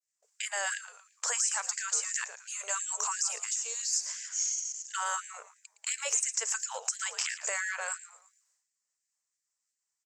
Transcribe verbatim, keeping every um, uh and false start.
in a place you have to go to that you know will cause you issues, um, it makes it difficult to like get there at a